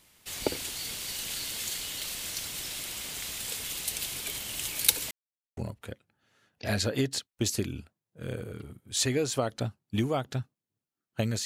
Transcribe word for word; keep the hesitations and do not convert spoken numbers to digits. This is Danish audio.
Opkald. Altså et, bestille øh, sikkerhedsvagter, livvagter, ringer